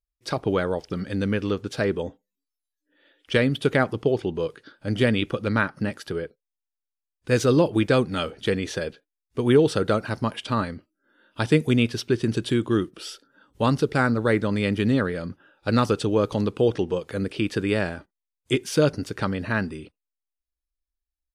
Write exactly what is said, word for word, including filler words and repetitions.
Tupperware of them in the middle of the table. James took out the portal book, and Jenny put the map next to it. "There's a lot we don't know," Jenny said, "but we also don't have much time. I think we need to split into two groups, one to plan the raid on the Engineerium, another to work on the portal book and the key to the air. It's certain to come in handy."